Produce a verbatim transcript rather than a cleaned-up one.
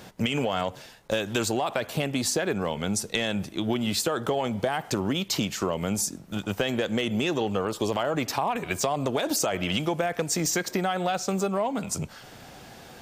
Meanwhile, uh, there's a lot that can be said in Romans, and when you start going back to reteach Romans, the thing that made me a little nervous was if I already taught it. It's on the website even. You can go back and see sixty-nine lessons in Romans. And